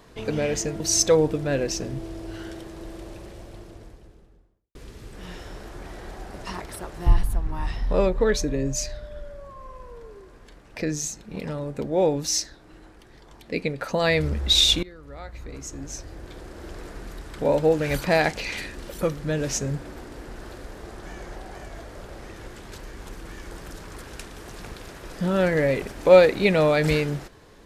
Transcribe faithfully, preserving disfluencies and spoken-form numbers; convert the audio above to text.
The medicine. Stole the medicine. The pack's up there somewhere. Well, of course it is. Because, you know, the wolves, they can climb sheer rock faces while holding a pack of medicine. Alright, but, you know, I mean,